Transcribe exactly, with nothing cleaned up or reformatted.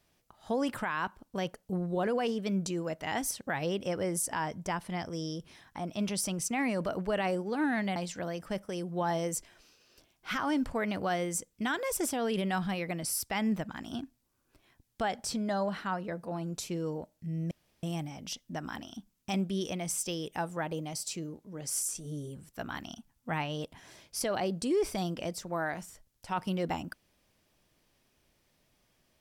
holy crap, like, what do I even do with this, right? It was uh, definitely an interesting scenario. But what I learned really quickly was how important it was not necessarily to know how you're going to spend the money, but to know how you're going to manage the money and be in a state of readiness to receive the money, right? So I do think it's worth talking to a bank,